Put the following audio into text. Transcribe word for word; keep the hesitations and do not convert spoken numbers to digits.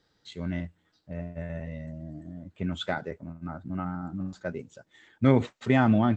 eh, che non scade, non ha, non ha, non ha scadenza. Noi offriamo anche